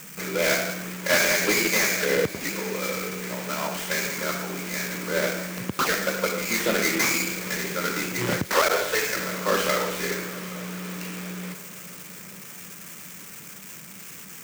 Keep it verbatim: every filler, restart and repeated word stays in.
do that. And, and we can't do it. People, uh, you know, now standing up, we can't do that. But, but he's going to be beat, and he's going to be beat. I try to see him, and of course I will see him.